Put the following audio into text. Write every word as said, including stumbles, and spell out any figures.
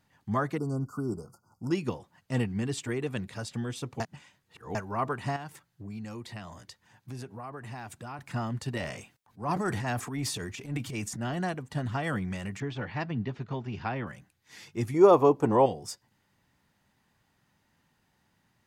marketing and creative, legal, and administrative and customer support. At Robert Half, we know talent. Visit robert half dot com today. Robert Half research indicates nine out of ten hiring managers are having difficulty hiring. If you have open roles,